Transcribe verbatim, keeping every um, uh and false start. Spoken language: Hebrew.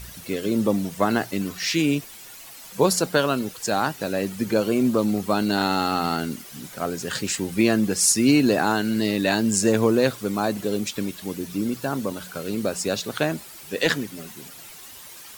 אתגרים במובן האנושי, בוא ספר לנו קצת על האתגרים במובן ה... נקרא לזה חישובי הנדסי, לאן, לאן זה הולך ומה האתגרים שאתם מתמודדים איתם במחקרים, בעשייה שלכם, ואיך מתמודדים.